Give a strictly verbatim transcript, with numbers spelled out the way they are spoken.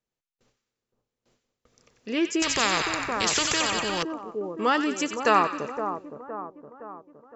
леди баг и супер кот малый диктатор